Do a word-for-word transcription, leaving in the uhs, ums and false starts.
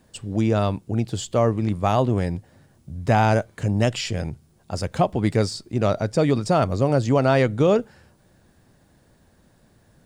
So we um we need to start really valuing that connection as a couple, because, you know, I tell you all the time, as long as you and I are good,